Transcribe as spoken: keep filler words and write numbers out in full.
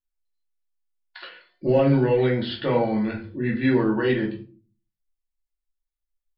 One Rolling Stone reviewer rated